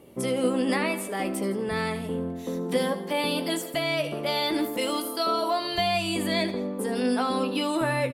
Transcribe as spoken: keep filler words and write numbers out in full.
Do nights like tonight, the pain is fading, feels so amazing to know you hurt.